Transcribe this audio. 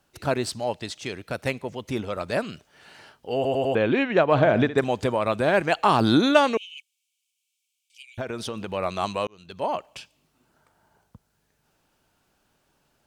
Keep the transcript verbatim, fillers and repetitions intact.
karismatisk kyrka. Tänk att få tillhöra den. Och halleluja, vad härligt det måste vara där med alla nåd. Herrens underbara namn var underbart.